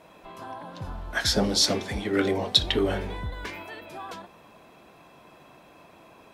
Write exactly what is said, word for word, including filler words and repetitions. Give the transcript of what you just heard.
Exam is something you really want to do, and